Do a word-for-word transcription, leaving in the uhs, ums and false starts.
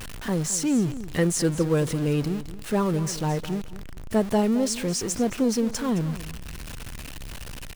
"I see," answered the worthy lady, frowning slightly, "that thy mistress is not losing time."